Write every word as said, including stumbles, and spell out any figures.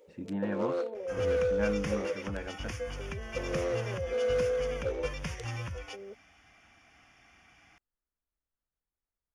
Si tiene voz, porque al final no se pone a cantar.